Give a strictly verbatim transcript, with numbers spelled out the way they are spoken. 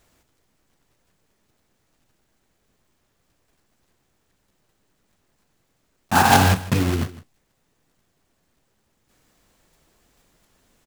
Ah, qué bien.